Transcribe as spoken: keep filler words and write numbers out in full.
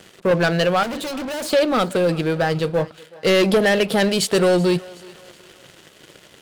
problemleri vardı. Çünkü biraz şey mantığı gibi bence bu. Ee, genelde kendi işleri olduğu